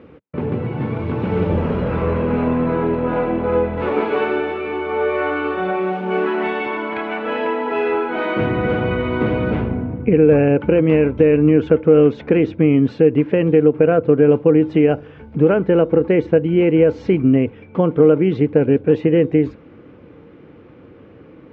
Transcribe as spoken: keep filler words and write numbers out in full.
Il premier del New South Wales, Chris Minns, difende l'operato della polizia durante la protesta di ieri a Sydney contro la visita del presidente